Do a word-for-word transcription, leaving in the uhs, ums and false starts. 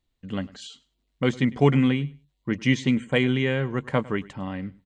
links. Most importantly, reducing failure recovery time